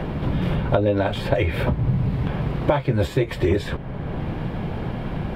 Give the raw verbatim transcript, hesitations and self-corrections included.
and then that's safe. Back in the sixties,